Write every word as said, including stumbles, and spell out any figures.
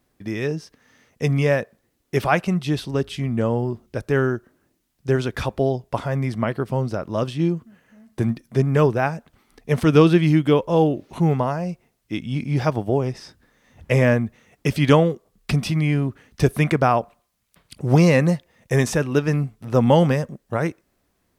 it is. And yet, if I can just let you know that there, there's a couple behind these microphones that loves you, mm-hmm. then then know that. And for those of you who go, oh, who am I? It, you, you have a voice. And if you don't continue to think about when, and instead live in the moment, right?